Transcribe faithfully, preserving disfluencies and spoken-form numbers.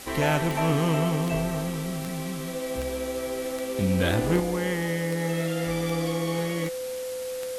gather in every way.